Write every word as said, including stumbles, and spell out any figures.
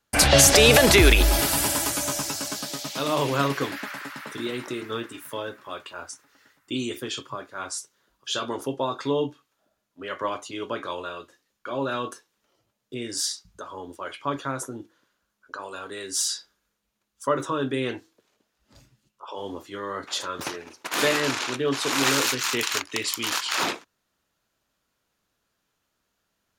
Stephen Duty. Hello, welcome to the eighteen ninety-five podcast, the official podcast of Shelbourne Football Club. We are brought to you by Go Loud. Go Loud is the home of Irish podcasting, and Go Loud is, for the time being, the home of your champions. Ben, we're doing something a little bit different this week.